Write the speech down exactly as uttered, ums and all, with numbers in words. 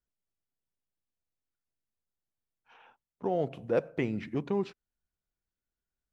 Pronto, depende. Eu tenho